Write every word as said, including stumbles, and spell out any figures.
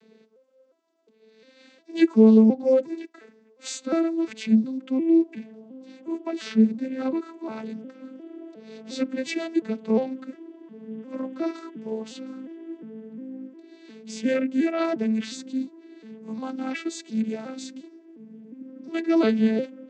Никола Годик старого в чинном тулупе, в больших дырявых валенках, за плечами котомка, в руках посох. Сергий Радонежский в монашеской ряске, на голове